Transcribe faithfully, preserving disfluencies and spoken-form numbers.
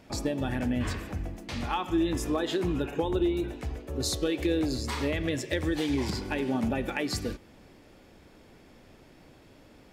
Asked them, they had an answer for me. After the installation, the quality, the speakers, the ambience, everything is A one. They've aced it.